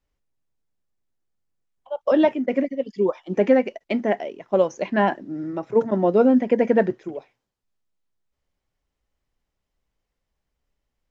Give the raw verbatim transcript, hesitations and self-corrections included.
بقول لك انت كده كده بتروح، انت كده ك- انت خلاص احنا مفروغ من الموضوع ده، انت كده كده بتروح.